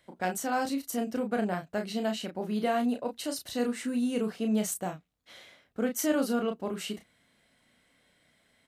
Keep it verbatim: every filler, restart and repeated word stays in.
kanceláři v centru Brna, takže naše povídání občas přerušují ruchy města. Proč se rozhodl porušit